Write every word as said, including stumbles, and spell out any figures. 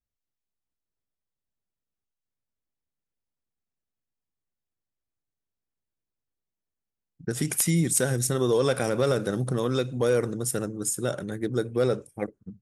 ده في كتير سهل، بس انا بدور لك على بلد. انا ممكن اقول لك بايرن مثلا، بس لا، انا هجيب لك بلد حرفيا.